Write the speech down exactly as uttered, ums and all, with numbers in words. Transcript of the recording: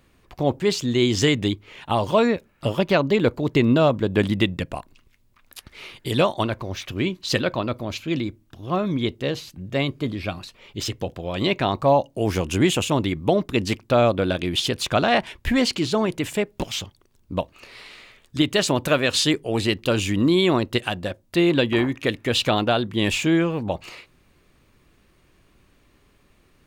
pour qu'on puisse les aider à re- regarder le côté noble de l'idée de départ. Et là, on a construit, c'est là qu'on a construit les premiers tests d'intelligence. Et c'est pas pour rien qu'encore aujourd'hui, ce sont des bons prédicteurs de la réussite scolaire, puisqu'ils ont été faits pour ça. Bon. Les tests ont traversé aux États-Unis, ont été adaptés. Là, il y a eu quelques scandales, bien sûr. Bon.